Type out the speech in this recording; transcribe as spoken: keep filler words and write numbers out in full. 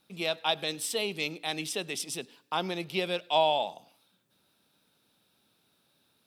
give, I've been saving, and he said this, he said, I'm gonna give it all.